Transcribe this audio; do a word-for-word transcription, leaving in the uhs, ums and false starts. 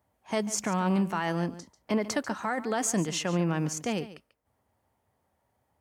headstrong and violent, and it took a hard lesson to show me my mistake.